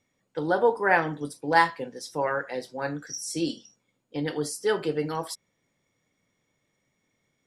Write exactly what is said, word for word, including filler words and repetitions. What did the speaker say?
The level ground was blackened as far as one could see, and it was still giving off